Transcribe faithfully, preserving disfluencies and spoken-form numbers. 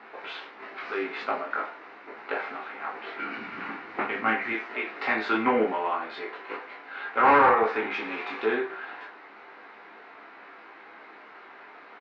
The stomacher definitely helps. It makes it, it tends to normalise it. There are other things you need to do.